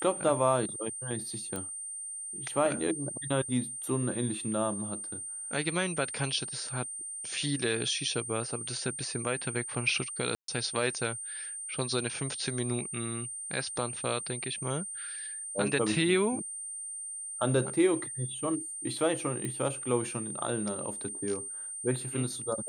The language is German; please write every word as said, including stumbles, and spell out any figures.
glaube, da Ja. war ich, aber ich bin mir nicht sicher. Ich war in irgendeiner, die so einen ähnlichen Namen hatte. Allgemein Bad Cannstatt, das hat viele Shisha-Bars, aber das ist ein bisschen weiter weg von Stuttgart. Das heißt weiter. Schon so eine fünfzehn Minuten S-Bahn-Fahrt, denke ich mal. Ja, An ich der glaube, ich, Theo, an der Theo kenne ich schon. Ich war schon, ich war, glaube ich, schon in allen auf der Theo. Welche hm, findest du da?